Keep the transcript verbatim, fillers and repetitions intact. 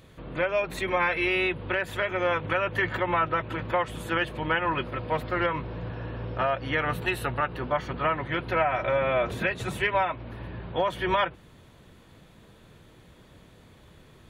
Gledalcima i pre svega gledateljkama, dakle, kao što ste već pomenuli, pretpostavljam, jer vas nisam pratio baš od ranog jutra, srećan svima, osmi mart.